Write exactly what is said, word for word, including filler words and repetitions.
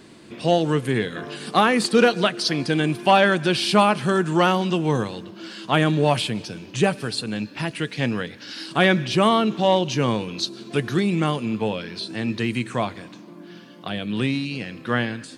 Paul Revere. I stood at Lexington and fired the shot heard round the world. I am Washington, Jefferson, and Patrick Henry. I am John Paul Jones, the Green Mountain Boys, and Davy Crockett. I am Lee and Grant